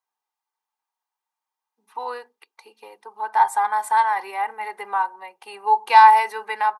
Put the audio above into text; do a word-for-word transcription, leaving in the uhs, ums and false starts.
वो ठीक है, तो बहुत आसान आसान आ रही है यार मेरे दिमाग में कि वो क्या है जो बिना